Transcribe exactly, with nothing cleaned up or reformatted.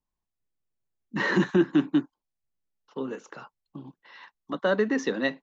そうですか。うん、またあれですよね。